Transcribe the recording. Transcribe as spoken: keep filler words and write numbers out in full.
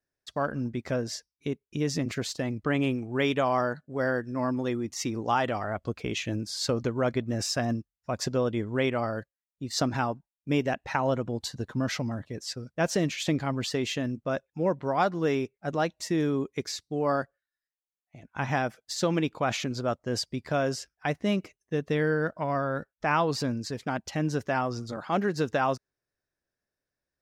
Spartan because it is interesting, bringing radar where normally we'd see LiDAR applications. So the ruggedness and flexibility of radar, you've somehow made that palatable to the commercial market. So that's an interesting conversation. But more broadly, I'd like to explore, and I have so many questions about this because I think that there are thousands, if not tens of thousands or hundreds of thousands